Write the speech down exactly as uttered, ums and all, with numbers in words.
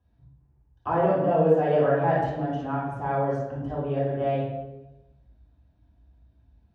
I don't know as I ever had too much in office hours until the other day.